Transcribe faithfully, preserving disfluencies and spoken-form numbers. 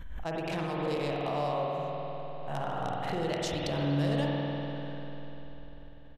I become aware of uh, who had actually done murder.